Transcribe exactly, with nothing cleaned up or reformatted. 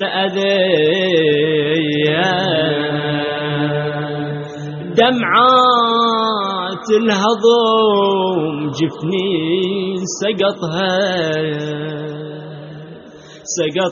أذية دمعات الهضم جفني سقطها سقط